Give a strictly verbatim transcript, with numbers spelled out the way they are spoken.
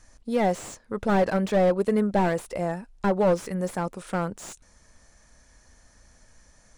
"Yes," replied Andrea with an embarrassed air, "I was in the south of France."